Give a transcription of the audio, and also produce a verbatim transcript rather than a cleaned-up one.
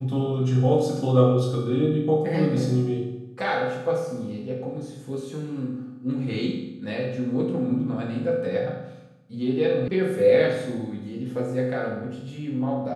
de volta, você falou da música dele. Qual que é o rolê desse anime aí? Cara, tipo assim, ele é como se fosse um, um rei, né, de um outro mundo, não é nem da Terra. E ele era um perverso e ele fazia, cara, um monte de maldade.